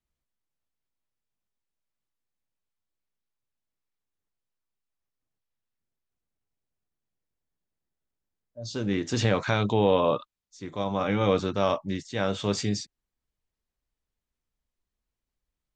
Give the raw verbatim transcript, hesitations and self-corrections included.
但是你之前有看过极光吗？因为我知道你既然说新